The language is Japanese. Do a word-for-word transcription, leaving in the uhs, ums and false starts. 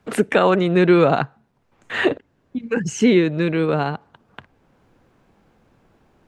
顔に塗るわ。今し油塗るわ。